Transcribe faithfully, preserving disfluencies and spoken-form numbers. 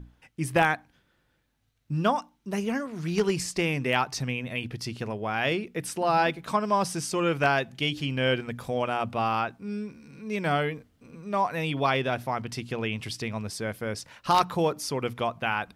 is that not they don't really stand out to me in any particular way. It's like Economos is sort of that geeky nerd in the corner, but, you know, not in any way that I find particularly interesting on the surface. Harcourt sort of got that